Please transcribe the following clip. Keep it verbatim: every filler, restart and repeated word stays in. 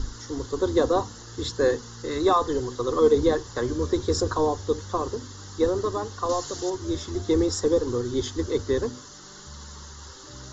yumurtadır ya da işte e, yağda yumurtadır. Öyle yer, yani yumurtayı kesin kahvaltıda tutardım. Yanında ben kahvaltıda bol yeşillik yemeyi severim, böyle yeşillik eklerim.